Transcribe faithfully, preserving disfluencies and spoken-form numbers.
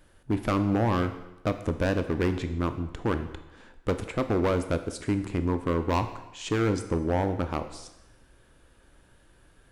We found more up the bed of a raging mountain torrent, but the trouble was that the stream came over a rock sheer as the wall of a house.